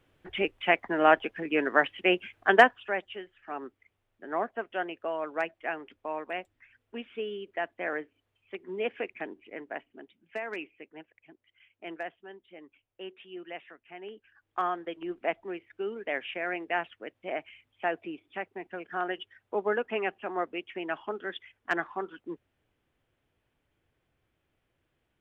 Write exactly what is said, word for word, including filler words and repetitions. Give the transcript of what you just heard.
Technological University, and that stretches from the north of Donegal right down to Galway. We see that there is significant investment, very significant investment in A T U Letterkenny on the new veterinary school. They're sharing that with uh, South East Technical College, but we're looking at somewhere between one hundred and one hundred